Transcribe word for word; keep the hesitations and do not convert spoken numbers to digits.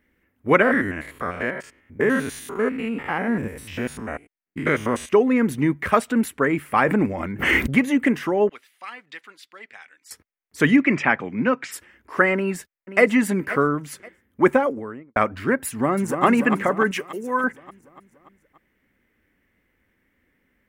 Whatever your next project, there's a spray pattern that's just right. Because Rust-Oleum's new Custom Spray five in one gives you control with five different spray patterns. So you can tackle nooks, crannies, edges, and curves without worrying about drips, runs, uneven coverage, or